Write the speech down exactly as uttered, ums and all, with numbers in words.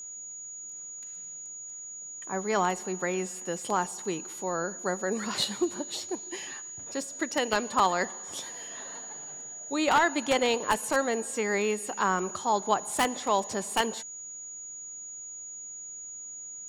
I realize we raised this last week for Reverend Rajambush. Just pretend I'm taller. We are beginning a sermon series um, called What's Central to Central.